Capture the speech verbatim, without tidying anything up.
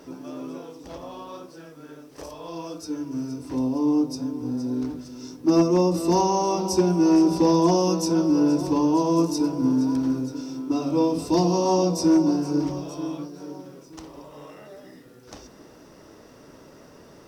فاطمه فاطمه مرا فاطمه فاطمه فاطمه مرا فاطمه